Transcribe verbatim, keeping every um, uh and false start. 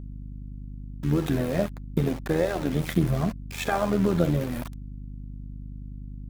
Baudelaire est le père de l'écrivain Charles Baudelaire.